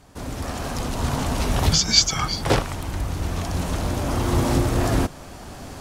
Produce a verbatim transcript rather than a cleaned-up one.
Was ist das?